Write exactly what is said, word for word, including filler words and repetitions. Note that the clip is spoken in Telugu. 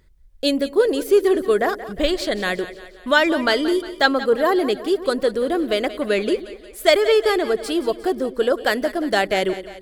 ఇందుకు నిశీధుడు కూడా భేష్ అన్నాడు. వాళ్ళు మళ్ళీ తమ గుర్రాలనెక్కి కొంతదూరం వెనక్కు వెళ్ళి శరవేగాన వచ్చి ఒక్క దూకులో కందకం దాటారు.